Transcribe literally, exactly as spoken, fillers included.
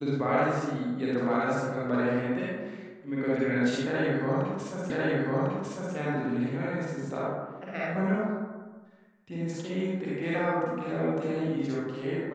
pues, bares y y a tomar así con varias gente, y me encontré una chica y me dijo: "Oh, ¿qué te estás tirando? ¿Qué te estás tirando?". Yo le dije: "No, en este estado". Me Ajá. dijo: "No, tienes que irte, get out, get out de ahí". Y yo: "¿Qué?".